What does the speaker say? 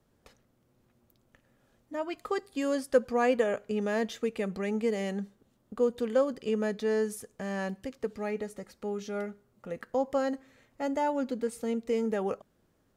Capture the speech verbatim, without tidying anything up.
Now we could use the brighter image. We can bring it in, go to load images and pick the brightest exposure, click open, and that will do the same thing. That will